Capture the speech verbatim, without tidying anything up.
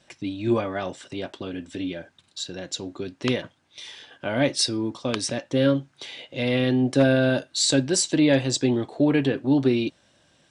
the U R L for the uploaded video. So that's all good there. Alright, so we'll close that down. And uh, so this video has been recorded. It will be